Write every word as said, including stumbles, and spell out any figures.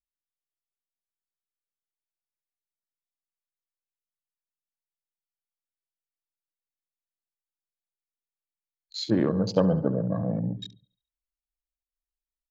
Sí, honestamente me imagino.